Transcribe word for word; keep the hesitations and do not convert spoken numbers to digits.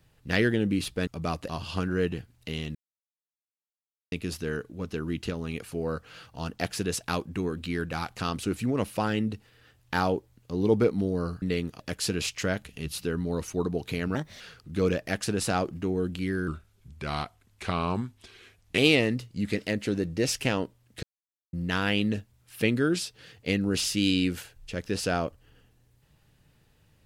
Now you're going to be spending about a hundred and I think is their what they're retailing it for on exodus outdoor gear dot com. So if you want to find out a little bit more, Exodus Trek, it's their more affordable camera. Go to exodus outdoor gear dot com and you can enter the discount code nine fingers and receive, check this out,